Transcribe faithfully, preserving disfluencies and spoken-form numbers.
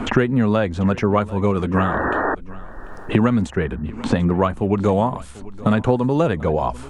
Straighten your legs and let your rifle go to the ground. He remonstrated, saying the rifle would go off, and I told him to let it go off.